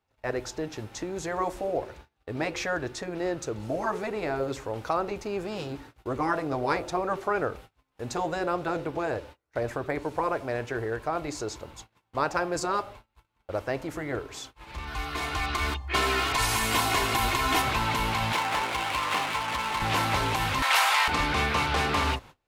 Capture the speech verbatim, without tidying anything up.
at extension two oh four. And make sure to tune in to more videos from Conde T V regarding the white toner printer. Until then, I'm Doug DeWitt, Transfer Paper Product Manager here at Conde Systems. My time is up, but I thank you for yours.